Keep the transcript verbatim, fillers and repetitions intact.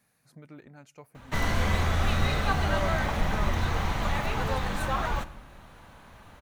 Inhaltsstoffe.